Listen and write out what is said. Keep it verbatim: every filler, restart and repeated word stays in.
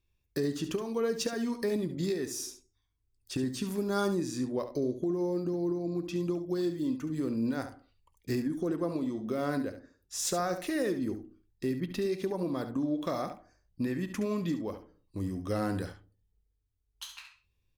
Ekitongole kya U N B S kye kivunaanyizibwa okulondoola omutindo gw'ebintu byonna ebikolebwa mu Uganda ssaako ebyo ebiteekebwa mu maduuka ne bitundibwa mu Uganda.